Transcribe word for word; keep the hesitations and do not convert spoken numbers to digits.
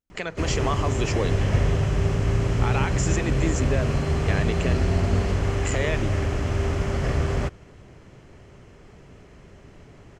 كانت ماشيه معاه حظ شويه، على عكس زين الدين زيدان يعني كان خيالي.